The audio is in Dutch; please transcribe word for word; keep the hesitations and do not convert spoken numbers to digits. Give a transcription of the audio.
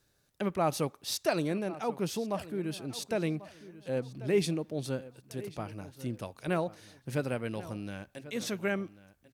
En we plaatsen ook stellingen. En elke zondag kun je dus een stelling uh, lezen op onze Twitterpagina Team Talk N L. En verder hebben we nog een, uh, een Instagram